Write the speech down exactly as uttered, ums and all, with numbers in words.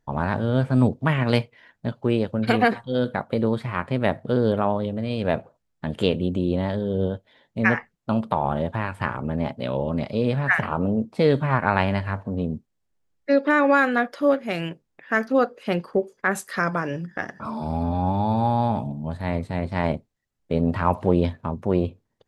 ออกมาแล้วเออสนุกมากเลยแล้วคุยกับคุณพิมพ์เออกลับไปดูฉากที่แบบเออเรายังไม่ได้แบบสังเกตดีๆนะเออนี่ก็ค่ะต้องต่อเลยภาคสามแล้วเนี่ยเดี๋ยวเนี่ยเอ๊ะภาคสามค่ะมันชื่อภาคอะไรนะครับคุณพิมพ์ชื่อภาคว่านักโทษแห่งนักโทษแห่งคุกอัสคาบันค่ะอ๋อใช่ใช่ใช่เป็นเท้าปุยเท้าปุย